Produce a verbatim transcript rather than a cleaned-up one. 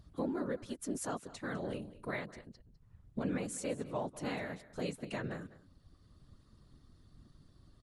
Homer repeats himself eternally, granted. One may say that Voltaire plays the gamin.